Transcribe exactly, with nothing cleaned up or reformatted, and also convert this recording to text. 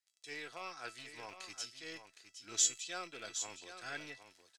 Téhéran a vivement critiqué le soutien de la Grande-Bretagne